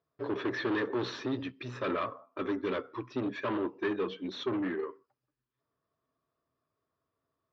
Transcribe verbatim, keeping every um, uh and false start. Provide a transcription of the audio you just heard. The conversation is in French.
confectionnait aussi du pisala avec de la poutine fermentée dans une saumure.